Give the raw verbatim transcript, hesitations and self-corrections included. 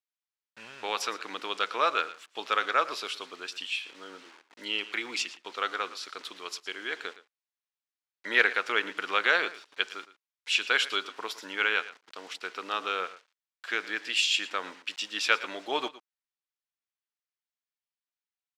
По оценкам этого доклада, в полтора градуса, чтобы достичь, ну, не превысить полтора градуса к концу двадцать первого века, меры, которые они предлагают, это считай, что это просто невероятно, потому что это надо к две тысячи пятидесятому году